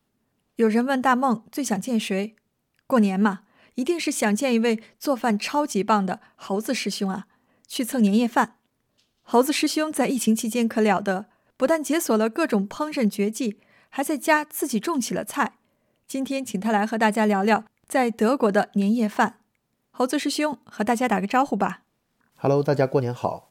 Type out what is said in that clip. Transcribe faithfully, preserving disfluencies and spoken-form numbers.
有人问大梦最想见谁？过年嘛，一定是想见一位做饭超级棒的猴子师兄啊，去蹭年夜饭。猴子师兄在疫情期间可了得，不但解锁了各种烹饪绝技，还在家自己种起了菜。今天请他来和大家聊聊在德国的年夜饭。猴子师兄和大家打个招呼吧。Hello， 大家过年好，